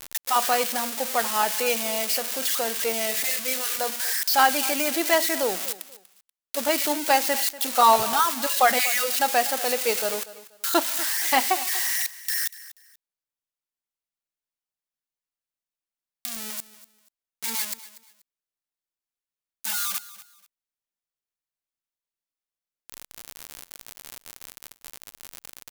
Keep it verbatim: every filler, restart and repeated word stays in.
पापा इतना हमको पढ़ाते हैं, सब कुछ करते हैं, फिर भी मतलब शादी के लिए भी पैसे दो। तो भाई तुम पैसे चुकाओ ना, जो पढ़े हैं उतना पैसा पहले पे करो।